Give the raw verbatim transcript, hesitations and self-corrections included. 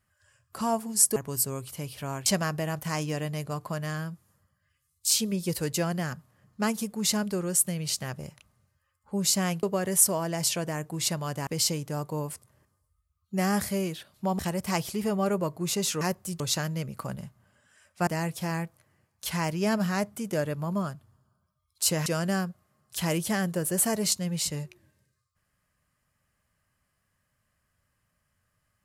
کاووس دو بزرگ تکرار: چه من برم طیاره نگاه کنم؟ چی میگه تو جانم؟ من که گوشم درست نمیشنوه. هوشنگ دوباره سوالش را در گوش مادر به شیدا گفت: نه خیر، ما مخره تکلیف ما رو با گوشش رو حدی روشن نمی کنه. و در کرد: کری هم حدی داره مامان. چه جانم؟ کری که اندازه سرش نمیشه.